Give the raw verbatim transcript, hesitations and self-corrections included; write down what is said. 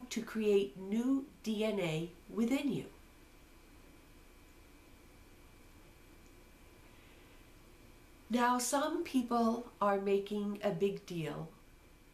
to create new D N A within you. Now, some people are making a big deal